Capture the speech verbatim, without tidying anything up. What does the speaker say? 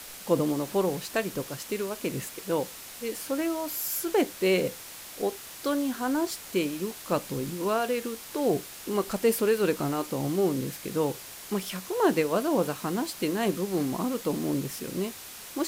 子供のフォローをしたりとかしてるわけですけど、でそれを全て夫に話しているかと言われると、まあ、家庭それぞれかなとは思うんですけど、まあ、ひゃくまでわざわざ話してない部分もあると思うんですよね。もし